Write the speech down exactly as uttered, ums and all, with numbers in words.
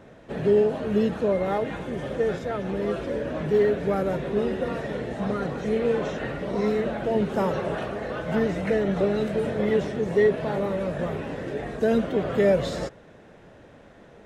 do litoral, especialmente de Guaratuba, Matinhos e Pontal, desmembrando isso de Paranaguá. Tanto quer